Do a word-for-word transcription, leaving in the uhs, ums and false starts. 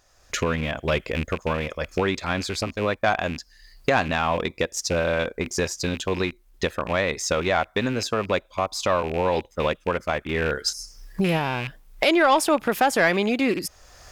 touring it like and performing it like forty times or something like that. And yeah, now it gets to exist in a totally different way. So yeah, I've been in this sort of like pop star world for like four to five years. Yeah. And you're also a professor. I mean, you do